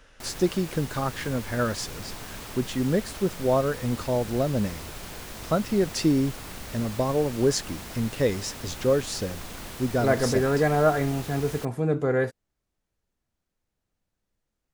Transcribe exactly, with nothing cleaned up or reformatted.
Sticky concoction of Harris's, which you mixed with water and called lemonade. Plenty of tea and a bottle of whiskey, in case, as George said, we got La capital de Canadá, hay mucha gente se confunde, pero es